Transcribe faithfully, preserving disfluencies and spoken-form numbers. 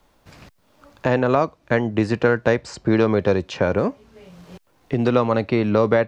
Analogue and digital type speedometer ఇచ్చారు. ఇందులో మనకి లో బ్యాటరీ